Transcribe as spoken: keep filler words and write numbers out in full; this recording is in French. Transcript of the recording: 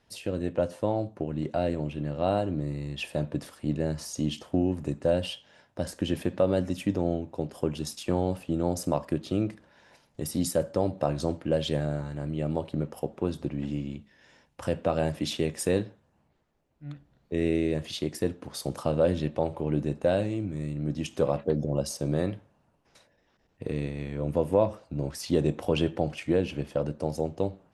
sur des plateformes pour l'I A en général, mais je fais un peu de freelance si je trouve des tâches, parce que j'ai fait pas mal d'études en contrôle gestion, finance, marketing. Et si ça tombe, par exemple, là j'ai un ami à moi qui me propose de lui préparer un fichier Excel. Hmm. Et un fichier Excel pour son travail, j'ai pas encore le détail, mais il me dit je te rappelle dans la semaine. Et on va voir. Donc s'il y a des projets ponctuels, je vais faire de temps en temps.